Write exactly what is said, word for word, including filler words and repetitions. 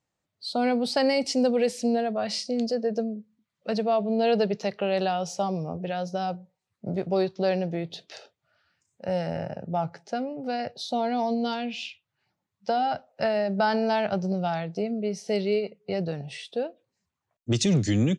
Sonra bu sene içinde bu resimlere başlayınca dedim acaba bunlara da bir tekrar ele alsam mı? Biraz daha boyutlarını büyütüp e, baktım ve sonra onlar da e, Benler adını verdiğim bir seriye dönüştü. Bir tür günlük